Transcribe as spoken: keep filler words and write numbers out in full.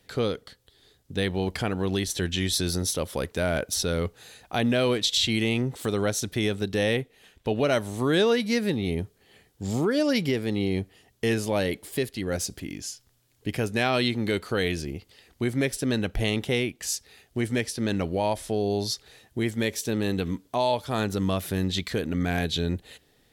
cook, they will kind of release their juices and stuff like that. So I know it's cheating for the recipe of the day, but what I've really given you, really given you is like fifty recipes, because now you can go crazy. We've mixed them into pancakes. We've mixed them into waffles. We've mixed them into all kinds of muffins you couldn't imagine.